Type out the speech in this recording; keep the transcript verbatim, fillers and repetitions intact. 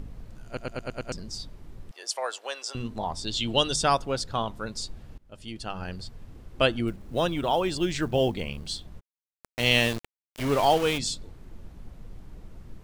as far as wins and losses. You won the Southwest Conference a few times, but you would one you'd always lose your bowl games, and you would always